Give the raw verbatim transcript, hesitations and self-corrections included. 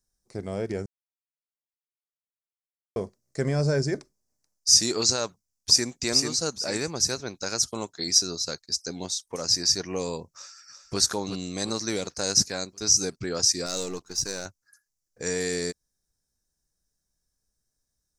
que no deberían. ¿Qué me ibas a decir? Sí, o sea, sí entiendo, o sea, hay demasiadas ventajas con lo que dices, o sea, que estemos, por así decirlo, pues con menos libertades que antes de privacidad o lo que sea. Eh,